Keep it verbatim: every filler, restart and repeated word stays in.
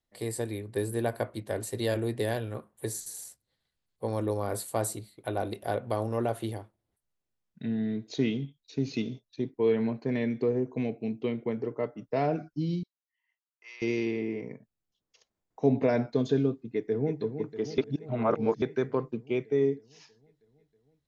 que salir desde la capital sería lo ideal, ¿no? Pues como lo más fácil, a la, li- a- va uno a la fija. Mm, sí, sí, sí, sí, podremos tener entonces como punto de encuentro capital y eh, comprar entonces los tiquetes juntos, porque si tomar boquete por tiquete,